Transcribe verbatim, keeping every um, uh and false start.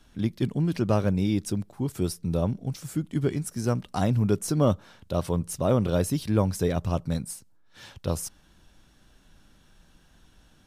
liegt in unmittelbarer Nähe zum Kurfürstendamm und verfügt über insgesamt hundert Zimmer, davon zweiunddreißig Longstay-Apartments. Das